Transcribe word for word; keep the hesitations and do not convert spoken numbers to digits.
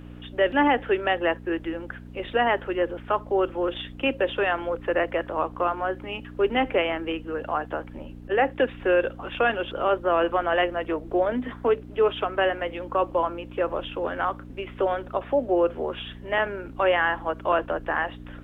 De lehet, hogy meglepődünk, és lehet, hogy ez a szakorvos képes olyan módszereket alkalmazni, hogy ne kelljen végül altatni. Legtöbbször sajnos azzal van a legnagyobb gond, hogy gyorsan belemegyünk abba, amit javasolnak, viszont a fogorvos nem ajánlhat altatást